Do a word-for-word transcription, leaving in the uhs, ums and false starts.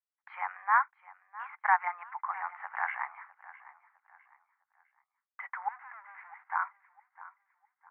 ciemna i sprawia niepokojące wrażenie. Tytułowy wywózta